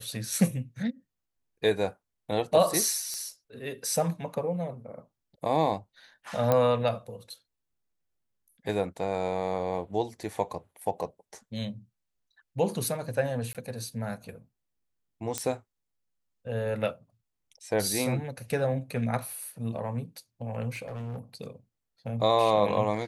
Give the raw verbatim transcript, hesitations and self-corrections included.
تفصيص. ايه ده من غير اه تفصيص؟ س- إيه، سمك مكرونة ولا؟ اه. آه لا برضه. ايه ده انت بولتي فقط فقط. مم. بولتو سمكة تانية مش فاكر اسمها كده. موسى. آه لا. سردين. سمكة كده ممكن، عارف القراميط؟ هو مش قراميط، فاهم؟ مش اه قراميط. القراميط